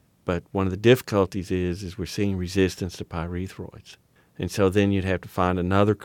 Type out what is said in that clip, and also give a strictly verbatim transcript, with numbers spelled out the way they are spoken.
But one of the difficulties is, is we're seeing resistance to pyrethroids. And so then you'd have to find another